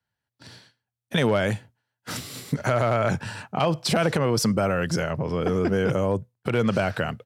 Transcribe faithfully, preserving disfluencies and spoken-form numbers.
Anyway, uh, I'll try to come up with some better examples. I'll put it in the background.